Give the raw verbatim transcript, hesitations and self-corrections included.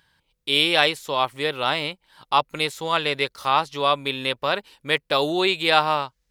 AI software राहें अपने सोआलें दे खास जोआब मिलने पर में टऊ होई गेआ हा।